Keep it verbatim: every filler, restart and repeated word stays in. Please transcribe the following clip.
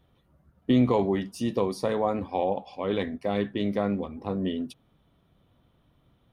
邊個會知道西灣河海寧街邊間雲吞麵